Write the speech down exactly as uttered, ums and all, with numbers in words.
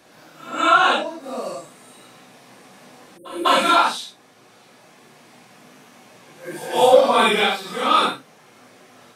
Oh my gosh! Oh my gosh, it's gone!